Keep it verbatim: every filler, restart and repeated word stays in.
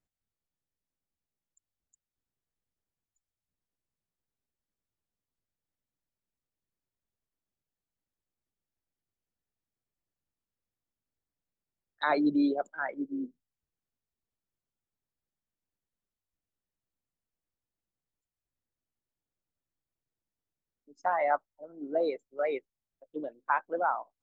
อาร์ อี ดี ครับ อาร์ อี ดี ไม่ใช่ครับนั่นเรสเรสคือเหมือนพักหรือเปล่า